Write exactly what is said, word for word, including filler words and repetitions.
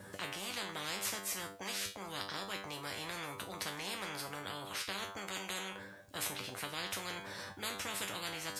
Agile Mindsets wird nicht nur ArbeitnehmerInnen und Unternehmen, sondern auch Staaten bündeln, öffentlichen Verwaltungen, Non-Profit-Organisationen